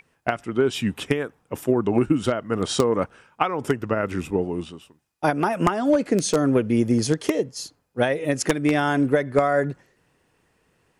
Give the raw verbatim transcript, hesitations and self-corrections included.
after this, you can't afford to lose at Minnesota. I don't think the Badgers will lose this one. All right, my, my only concern would be these are kids, right? And it's going to be on Greg Gard.